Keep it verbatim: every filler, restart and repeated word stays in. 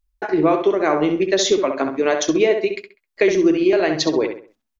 li va atorgar una invitació pel campionat soviètic que jugaria l'any següent.